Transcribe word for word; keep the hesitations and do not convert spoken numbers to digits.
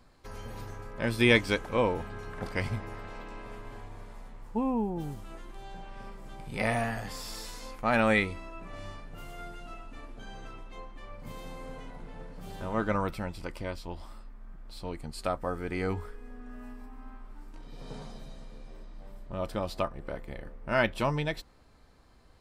There's the exit. Oh, okay. Woo! Yes! Finally! Now we're gonna return to the castle so we can stop our video. Well, it's gonna start me back here. Alright, join me next